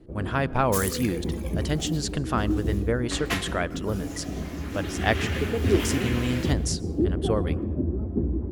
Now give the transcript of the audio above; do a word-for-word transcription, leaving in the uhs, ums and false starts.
When high power is used, attention is confined within very circumscribed limits, but its action is exceedingly intense and absorbing.